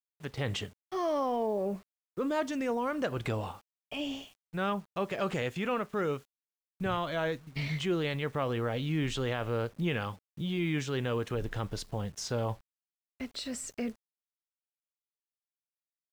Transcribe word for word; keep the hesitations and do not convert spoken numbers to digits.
attention. Oh. Imagine the alarm that would go off. Eh. No? Okay, okay, if you don't approve, no, uh, Julianne, you're probably right. You usually have a, you know, you usually know which way the compass points, so. It just, it,